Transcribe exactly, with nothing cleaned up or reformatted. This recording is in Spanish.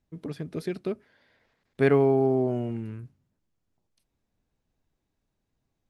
cien por ciento cierto, pero...